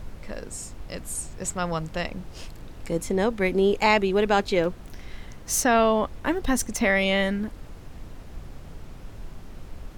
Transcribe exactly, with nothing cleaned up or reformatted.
because it's it's my one thing. Good to know, Brittany. Abby, what about you? So I'm a pescatarian.